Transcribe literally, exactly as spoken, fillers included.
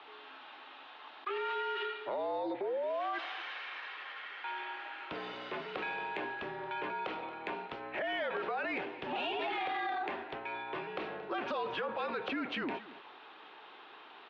All aboard! Hey, everybody! Hey, Bill! Let's all jump on the choo-choo.